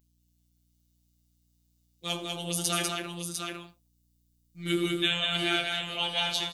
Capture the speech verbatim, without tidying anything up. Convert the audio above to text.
What, what was the title? What was the title? Mood now, have you all watching?